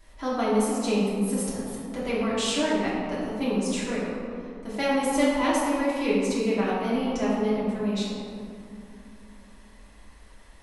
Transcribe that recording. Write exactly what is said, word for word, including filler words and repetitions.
held by Missus Jane's insistence that they weren't sure yet that the thing was true. The family steadfastly refused to give out any definite information.